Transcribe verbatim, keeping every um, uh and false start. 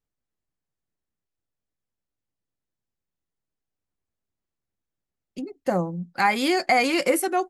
Então, aí, aí esse é meu